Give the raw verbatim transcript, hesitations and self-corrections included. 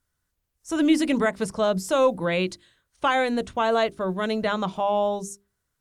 So the music in Breakfast Club, so great. Fire in the Twilight for running down the halls.